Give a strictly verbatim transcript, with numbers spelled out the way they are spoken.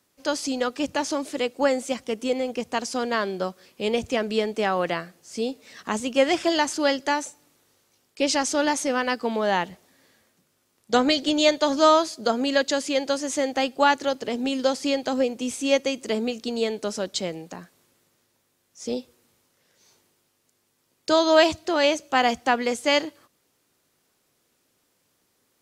sino que estas son frecuencias que tienen que estar sonando en este ambiente ahora, ¿sí? Así que déjenlas sueltas, que ellas solas se van a acomodar. dos mil quinientos dos, dos mil ochocientos sesenta y cuatro, tres mil doscientos veintisiete y tres mil quinientos ochenta. ¿Sí? Todo esto es para establecer